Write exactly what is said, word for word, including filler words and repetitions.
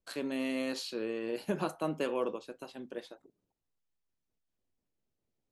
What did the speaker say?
márgenes eh, bastante gordos estas empresas.